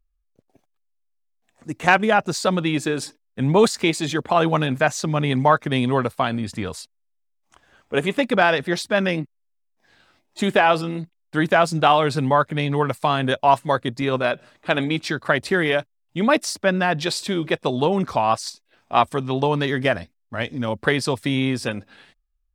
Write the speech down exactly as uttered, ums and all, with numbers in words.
The caveat to some of these is, in most cases, you'll probably want to invest some money in marketing in order to find these deals. But if you think about it, if you're spending two thousand dollars, three thousand dollars in marketing in order to find an off-market deal that kind of meets your criteria, you might spend that just to get the loan costs uh, for the loan that you're getting, right? You know, appraisal fees and